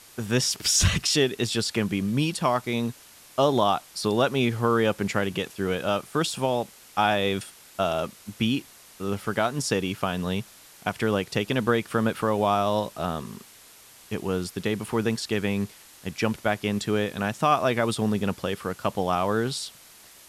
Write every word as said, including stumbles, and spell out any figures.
this section is just going to be me talking a lot. So let me hurry up and try to get through it. Uh, first of all, I've uh, beat the Forgotten City finally. After like taking a break from it for a while. Um, it was the day before Thanksgiving. I jumped back into it, and I thought like I was only going to play for a couple hours.